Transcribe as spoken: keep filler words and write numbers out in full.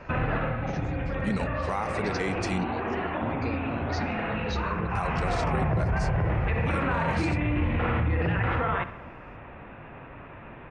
You know, profit at eighteen. Out just straight bets. You lost.